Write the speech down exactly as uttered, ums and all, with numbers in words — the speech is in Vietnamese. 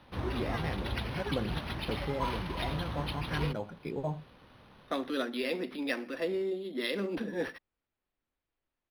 Giả này mình hết mình từ xưa mình dự án nó có khó khăn đâu các kiểu không? Không, tôi làm dự án về chuyên ngành tôi thấy dễ lắm.